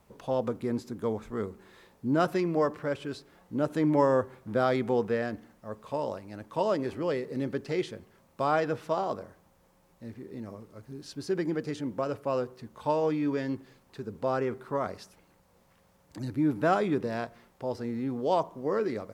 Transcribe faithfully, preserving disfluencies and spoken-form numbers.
Paul begins to go through. Nothing more precious, nothing more valuable than our calling. And a calling is really an invitation by the Father. And if you, you know, a specific invitation by the Father to call you in to the body of Christ. And if you value that, Paul's saying you walk worthy of it.